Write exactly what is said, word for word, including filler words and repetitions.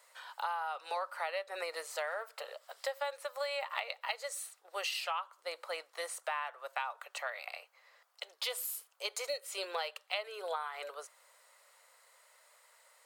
uh, more credit than they deserved defensively. I, I just was shocked they played this bad without Couturier. It just, it didn't seem like any line was...